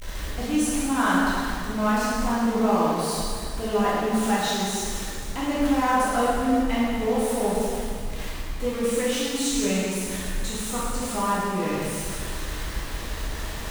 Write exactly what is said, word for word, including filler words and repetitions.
At his command, the mighty thunder rolls, the lightning flashes, and the clouds open and pour forth their refreshing streams to fructify the earth.